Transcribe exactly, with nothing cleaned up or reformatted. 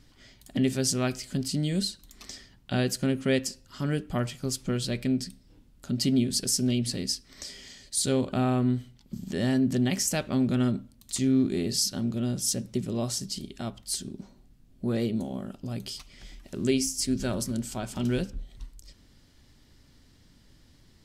And if I select continuous, uh, it's going to create one hundred particles per second continuous, as the name says. So um, then the next step I'm going to do is I'm going to set the velocity up to way more, like at least two thousand five hundred.